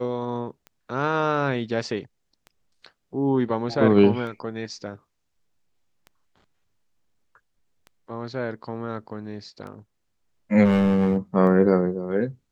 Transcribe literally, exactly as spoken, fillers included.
Ay, ya sé. Uy, vamos a ver cómo Uy, me va con esta. Vamos a ver cómo me va con esta. mm, a ver, a ver, a ver.